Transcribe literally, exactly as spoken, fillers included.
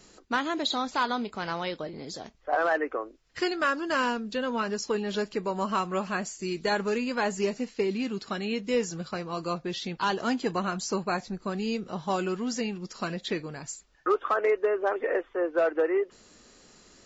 من هم به شما سلام میکنم آقای قلی نژاد. سلام علیکم. خیلی ممنونم جناب مهندس قلی نژاد که با ما همراه هستید. درباره وضعیت فعلی رودخانه دز میخوایم آگاه بشیم. الان که با هم صحبت میکنیم حال و روز این رودخانه چگونه است؟ رودخانه دز هم که استحضار دارید